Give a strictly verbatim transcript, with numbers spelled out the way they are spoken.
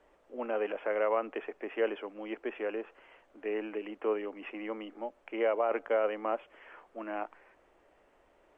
una de las agravantes especiales o muy especiales del delito de homicidio mismo, que abarca además una